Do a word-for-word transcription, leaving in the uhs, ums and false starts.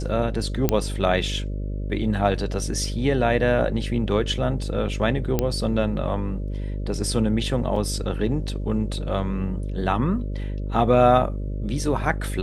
äh, das Gyrosfleisch beinhaltet. Das ist hier leider nicht wie in Deutschland äh, Schweinegyros, sondern ähm, das ist so eine Mischung aus Rind und ähm, Lamm. Aber wie so Hackfleisch.